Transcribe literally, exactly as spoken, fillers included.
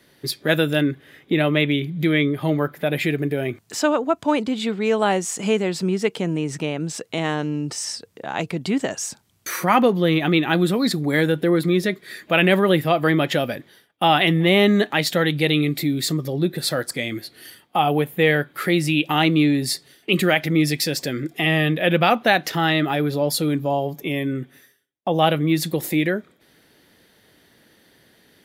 rather than, you know, maybe doing homework that I should have been doing. So at what point did you realize, hey, there's music in these games and I could do this? Probably, I mean, I was always aware that there was music, but I never really thought very much of it. Uh, and then I started getting into some of the LucasArts games uh, with their crazy iMuse interactive music system. And at about that time, I was also involved in a lot of musical theater.